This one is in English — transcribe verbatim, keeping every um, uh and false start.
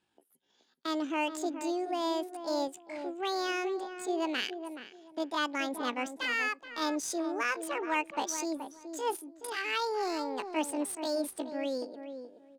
And her to-do list is crammed to the max. The deadlines never stop, and she loves her work, but she's just dying for some space to breathe.